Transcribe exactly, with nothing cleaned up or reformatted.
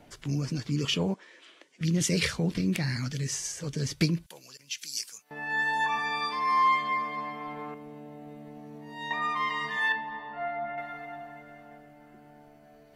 Es muss natürlich schon wie ein Echo geben oder ein, oder ein Ping-Pong oder ein Spiegel.